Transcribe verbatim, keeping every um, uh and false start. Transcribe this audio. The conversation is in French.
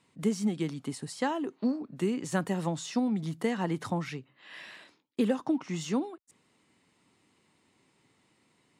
des inégalités sociales ou des interventions militaires à l'étranger. Et leur conclusion,